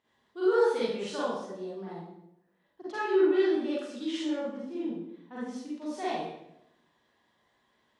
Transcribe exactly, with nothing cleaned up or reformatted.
"We will save your soul," said the young man. "But are you really the executioner of Bethune, as these people say?"